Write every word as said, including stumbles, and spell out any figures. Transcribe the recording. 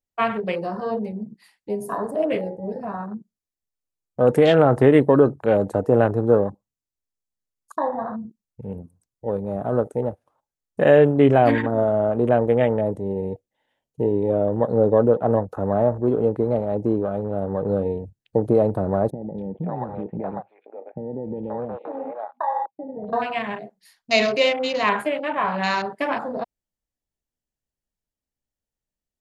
Tan từ bảy giờ hơn đến đến sáu rưỡi bảy giờ tối là Ờ, thế em làm thế thì có được ờ, trả tiền làm thêm giờ không? không à. Ừ. Ôi nghe áp lực thế nhỉ. Thế đi làm ờ, đi làm cái ngành này thì thì ờ, mọi người có được ăn học thoải mái không? Ví dụ như cái ngành i tê của anh là mọi người công ty anh thoải mái cho mọi người thích mặc gì cũng được mà. Không có được bên đấy à? Đâu anh à, ngày đầu tiên em đi làm sếp em đã bảo là các bạn không được